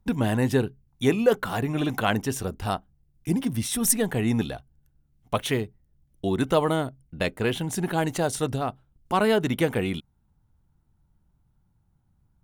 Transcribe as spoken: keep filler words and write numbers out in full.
Project manager എല്ലാ കാര്യങ്ങളിലും കാണിച്ച ശ്രദ്ധ എനിക്ക് വിശ്വസിക്കാൻ കഴിയുന്നില്ല. പക്ഷേ ഒരു തവണ ഡെക്കറേഷൻസിന് കാണിച്ച അശ്രദ്ധ പറയാതിരിക്കാൻ കഴിയില്ല.